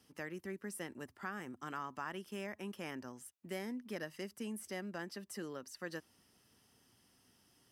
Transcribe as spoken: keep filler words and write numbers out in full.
thirty-three percent with Prime on all body care and candles. Then get a fifteen-stem bunch of tulips for just